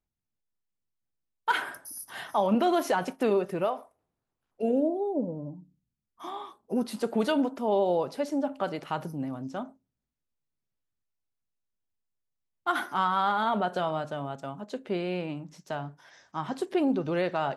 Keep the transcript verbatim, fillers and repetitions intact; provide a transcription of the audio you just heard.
아, 언더더시 아직도 들어? 오, 오, 진짜 고전부터 최신작까지 다 듣네, 완전? 아, 아, 맞아, 맞아, 맞아. 핫쇼핑, 진짜. 아, 핫쇼핑도 노래가